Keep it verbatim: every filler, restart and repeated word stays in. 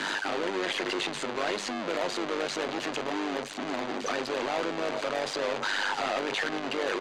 Uh, what are your expectations for Bryson, but also the rest of that defensive line with, you know, Isaiah Loudermilk, but also uh, returning Garrett